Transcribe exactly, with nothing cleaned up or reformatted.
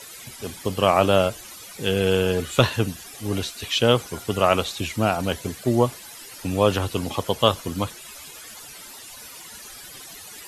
القدرة على الفهم والاستكشاف، والقدرة على استجماع أماكن القوة ومواجهة المخططات والمكر.